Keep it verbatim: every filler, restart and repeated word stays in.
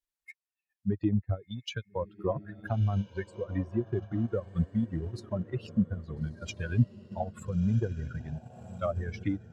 Mit dem K I-Chatbot Grok kann man sexualisierte Bilder und Videos von echten Personen erstellen, auch von Minderjährigen. Daher steht